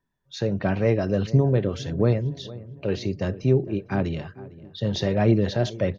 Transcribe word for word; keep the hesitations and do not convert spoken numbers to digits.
S'encarrega dels números següents, recitatiu i ària, sense gaires aspectes